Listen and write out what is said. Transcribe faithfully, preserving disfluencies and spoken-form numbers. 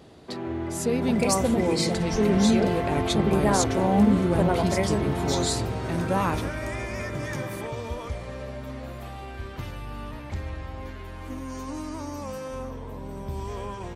Saving Darfur will take immediate action by a strong U N peacekeeping force, and that